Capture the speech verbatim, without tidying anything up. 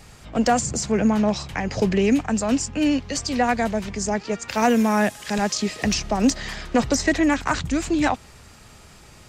Und das ist wohl immer noch ein Problem. Ansonsten ist die Lage aber, wie gesagt, jetzt gerade mal relativ entspannt. Noch bis Viertel nach acht dürfen hier auch